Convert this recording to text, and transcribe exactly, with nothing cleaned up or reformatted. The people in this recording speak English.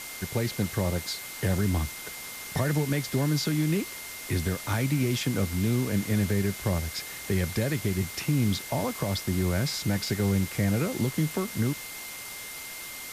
replacement products every month. Part of what makes Dorman so unique is their ideation of new and innovative products. They have dedicated teams all across the U S, Mexico, and Canada looking for new